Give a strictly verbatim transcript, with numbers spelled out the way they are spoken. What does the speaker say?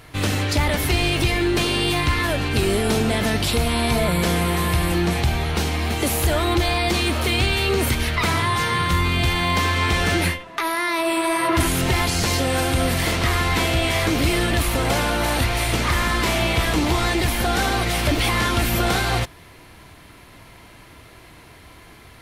Try to figure me out, you never can. There's so many things I am. I am special, I am beautiful, I am wonderful and powerful.